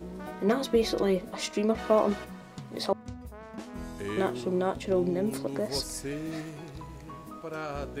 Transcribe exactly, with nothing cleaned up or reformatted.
and that's basically a streamer pattern. It's a natural, natural nymph like this.